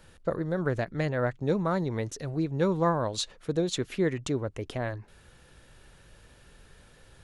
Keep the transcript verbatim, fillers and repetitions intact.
But remember that men erect no monuments and weave no laurels for those who fear to do what they can.